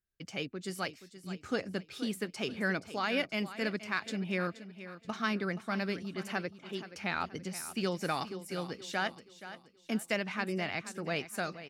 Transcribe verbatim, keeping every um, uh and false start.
tape, which is like which is you like, put the like piece put of tape here and apply it instead of attaching hair behind or in front of it. You just have a tape tab that just seals it off, seals it shut, instead of having that extra weight. So